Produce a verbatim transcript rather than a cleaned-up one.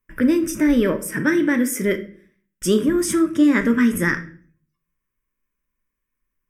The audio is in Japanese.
ひゃくねん時代をサバイバルする事業承継アドバイザー。